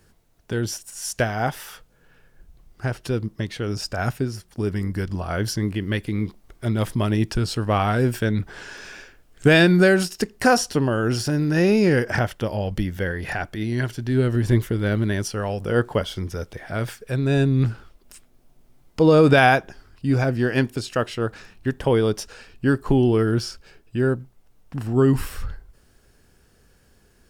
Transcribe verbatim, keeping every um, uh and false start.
There's staff. Have to make sure the staff is living good lives and get, making enough money to survive. And then there's the customers, and they have to all be very happy. You have to do everything for them and answer all their questions that they have. And then below that, you have your infrastructure, your toilets, your coolers, your roof.